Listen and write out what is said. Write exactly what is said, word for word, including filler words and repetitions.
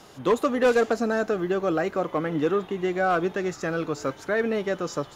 दोस्तों वीडियो अगर पसंद आया तो वीडियो को लाइक और कमेंट जरूर कीजिएगा। अभी तक इस चैनल को सब्सक्राइब नहीं किया तो सब्सक्राइब